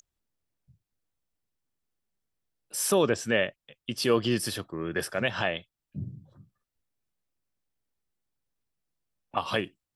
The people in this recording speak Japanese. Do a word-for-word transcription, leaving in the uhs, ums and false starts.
そうですね。一応技術職ですかね。はい。あ、はい。